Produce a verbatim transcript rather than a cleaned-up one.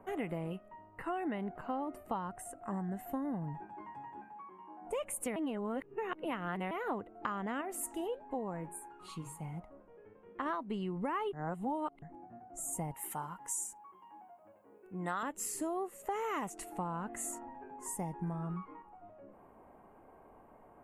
Saturday, Carmen called Fox on the phone. Dexter and you will run out on our skateboards, she said. I'll be right of water, said Fox. Not so fast, Fox, said Mom.